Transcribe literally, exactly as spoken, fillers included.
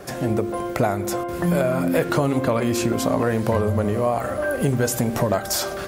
in the plant. Uh, economical issues are very important when you are investing products.